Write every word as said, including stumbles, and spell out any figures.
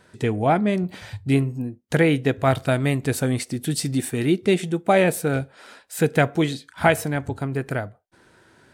de oameni din trei departamente sau instituții diferite și după aia să, să te apuci, hai să ne apucăm de treabă.